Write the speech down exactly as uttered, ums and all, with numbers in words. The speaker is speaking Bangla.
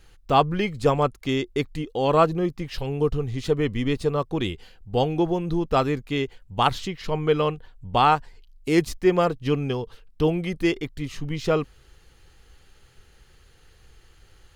তাবলিগ জামাতকে একটি অরাজনৈতিক সংগঠন হিসেবে বিবেচনা করে বঙ্গবন্ধু তাদেরকে বার্ষিক সম্মেলন বা এজতেমার জন্য টঙ্গীতে একটি সুবিশাল